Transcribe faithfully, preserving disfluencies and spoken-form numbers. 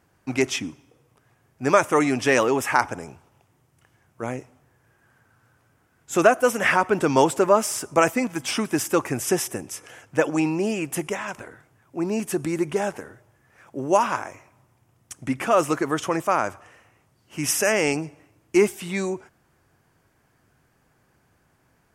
come get you. And they might throw you in jail. It was happening, right? So that doesn't happen to most of us, but I think the truth is still consistent, that we need to gather. We need to be together. Why? Because, look at verse twenty-five. He's saying, if you